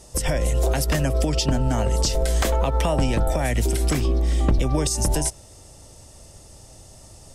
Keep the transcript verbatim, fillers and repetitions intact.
It's hurting. I spent a fortune on knowledge. I'll probably acquire it for free. It worsens, does